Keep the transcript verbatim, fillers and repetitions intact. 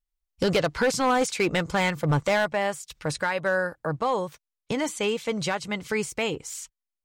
You'll get a personalized treatment plan from a therapist, prescriber, or both in a safe and judgment-free space.